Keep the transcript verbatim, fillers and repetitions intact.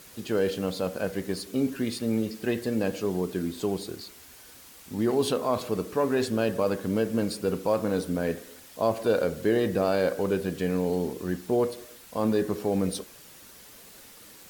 situation of South Africa's increasingly threatened natural water resources. We also asked for the progress made by the commitments the department has made after a very dire Auditor General report on their performance.